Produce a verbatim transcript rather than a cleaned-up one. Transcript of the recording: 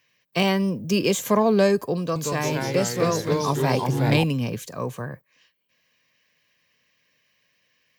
En die is vooral leuk omdat, omdat zij, zij best wel een afwijkende mening heeft over